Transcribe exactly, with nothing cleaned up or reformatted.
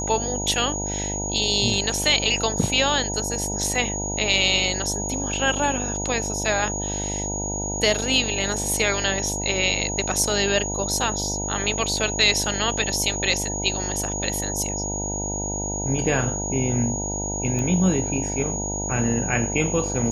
preocupó mucho y no sé, él confió, entonces no sé, eh, nos sentimos re raros después, o sea, terrible. No sé si alguna vez eh, te pasó de ver cosas. A mí por suerte eso no, pero siempre sentí como esas presencias. Mira, en, en el mismo edificio, al, al tiempo se